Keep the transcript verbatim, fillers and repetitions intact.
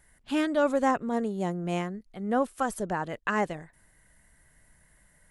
Hand over that money, young man, and no fuss about it either."